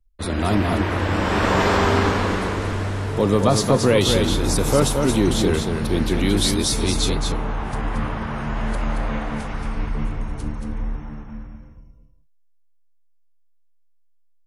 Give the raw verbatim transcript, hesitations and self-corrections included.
nine hundred. Volvo Bus Corporation is the first producer to introduce this feature.